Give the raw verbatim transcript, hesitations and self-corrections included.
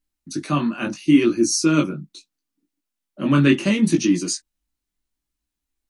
to come and heal his servant. And when they came to Jesus,